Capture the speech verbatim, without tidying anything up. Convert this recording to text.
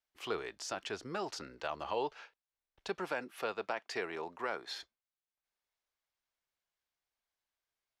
fluid such as Milton down the hole to prevent further bacterial growth.